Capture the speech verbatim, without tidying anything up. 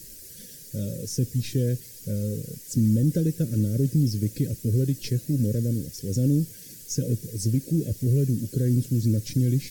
se píše mentalita a národní zvyky a pohledy Čechů, Moravanů a Slezanů se od zvyků a pohledů Ukrajinců značně liší.